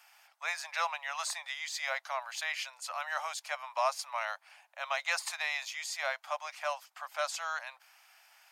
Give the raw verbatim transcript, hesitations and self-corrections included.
Ladies and gentlemen, you're listening to U C I Conversations. I'm your host, Kevin Bossenmeyer, and my guest today is U C I Public Health Professor and